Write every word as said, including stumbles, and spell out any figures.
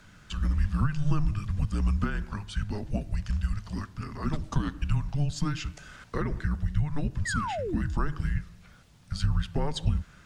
are going to be very limited with them in bankruptcy about what we can do to collect that. I don't care if you do it in closed session. I don't care if we do it in open session. Quite frankly, as irresponsibly